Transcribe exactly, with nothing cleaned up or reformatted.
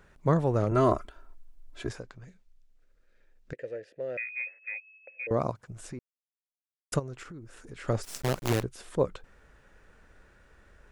Marvel thou not, she said to me, because I smile, or I'll conceive. On the truth it trusts not yet its foot.